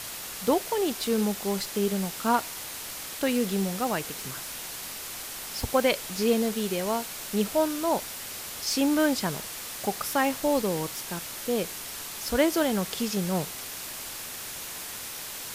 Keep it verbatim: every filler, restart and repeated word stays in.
どこに注目をしているのかという疑問が湧いてきます。そこで ジーエヌビー では日本の新聞社の国際報道を使ってそれぞれの記事の